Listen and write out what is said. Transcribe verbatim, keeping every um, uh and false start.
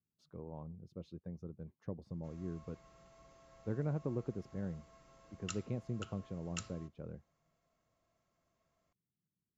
go on, especially things that have been troublesome all year. But they're going to have to look at this pairing because they can't seem to function alongside each other.